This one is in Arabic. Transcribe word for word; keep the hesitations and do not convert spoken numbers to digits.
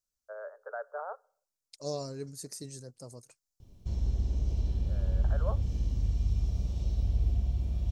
آه، انت لعبتها؟ اه، ريمبو ستة سيج لعبتها فترة. آه، حلوة.